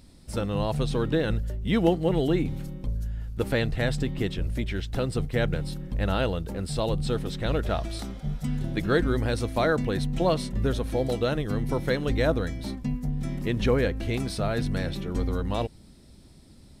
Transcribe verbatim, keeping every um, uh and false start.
in an office or den you won't want to leave. The fantastic kitchen features tons of cabinets, an island, and solid surface countertops. The great room has a fireplace, plus there's a formal dining room for family gatherings. Enjoy a king-size master with a remodeled